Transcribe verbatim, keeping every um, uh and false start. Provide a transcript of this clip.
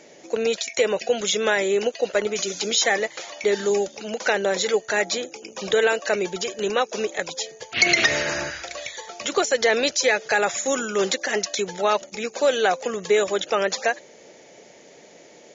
kumi chitema kumbujimaye mu kompani biji dimishala de lo mukano angelo kaji ndola nkami biji ni makumi abiji juko sa jamiti ya kalafulu ndika ndikibwa biko la kulube hojipangandika